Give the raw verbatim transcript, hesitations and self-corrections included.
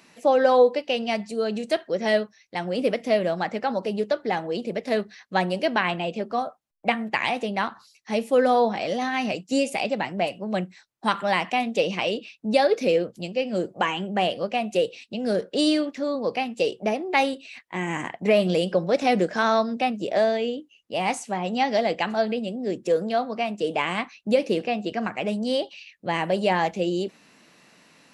follow cái kênh uh, YouTube của Thêu là Nguyễn Thị Bích Thêu được không ạ? Thêu có một kênh YouTube là Nguyễn Thị Bích Thêu, và những cái bài này Thêu có đăng tải ở trên đó. Hãy follow, hãy like, hãy chia sẻ cho bạn bè của mình, hoặc là các anh chị hãy giới thiệu những cái người bạn bè của các anh chị, những người yêu thương của các anh chị đến đây à, rèn luyện cùng với Thêu được không các anh chị ơi? Yes, và hãy nhớ gửi lời cảm ơn đến những người trưởng nhóm của các anh chị đã giới thiệu các anh chị có mặt ở đây nhé. Và bây giờ thì